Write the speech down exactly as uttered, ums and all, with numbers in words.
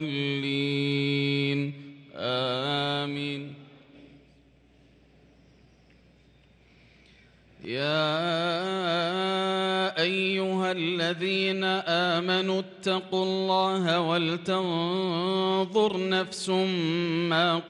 آمين. يا أيها الذين آمنوا اتقوا الله ولتنظر نفس ما